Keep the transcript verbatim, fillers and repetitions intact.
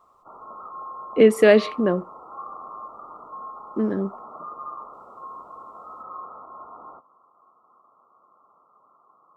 Esse eu acho que não. Não.